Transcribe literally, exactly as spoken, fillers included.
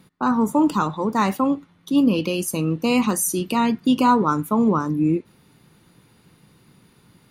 八號風球好大風，堅尼地城爹核士街依家橫風橫雨